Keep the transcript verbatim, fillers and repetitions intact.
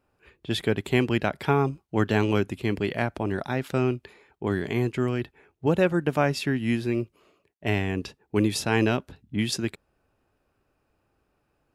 Just go to Cambly dot com or download the Cambly app on your iPhone or your Android, whatever device you're using. And when you sign up, use the